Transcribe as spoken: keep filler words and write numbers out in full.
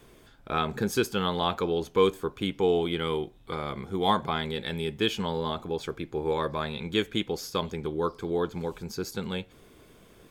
um, consistent unlockables, both for people, you know, um, who aren't buying it, and the additional unlockables for people who are buying it, and give people something to work towards more consistently.